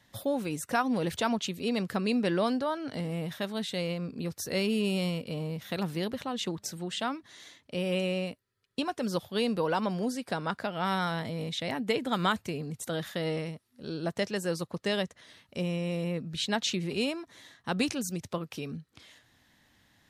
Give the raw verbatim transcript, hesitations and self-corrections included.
חו והזכרנו, אלף תשע מאות שבעים הם קמים בלונדון, חבר'ה שיוצאי חיל אוויר בכלל שהוצבו שם. אם אתם זוכרים בעולם המוזיקה מה קרה, שהיה די דרמטי, אם נצטרך לתת לזה איזו כותרת, בשנת שבעים, הביטלס מתפרקים.